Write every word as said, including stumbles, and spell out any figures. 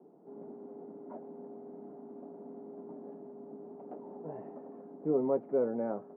Doing much better now.